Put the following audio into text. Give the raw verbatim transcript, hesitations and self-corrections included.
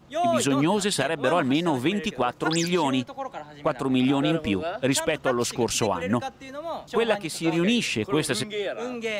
I bisognose sarebbero almeno ventiquattro milioni, quattro milioni in più rispetto allo scorso anno. Quella che si riunisce questa settimana